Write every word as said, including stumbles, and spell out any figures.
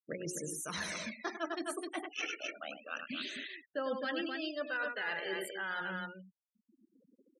racist song. Oh my God. So funny thing about that is, um,